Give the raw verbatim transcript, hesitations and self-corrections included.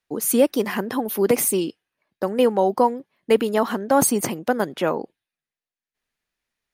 是一件很痛苦的事，懂了武功，你便有很多事情不能做。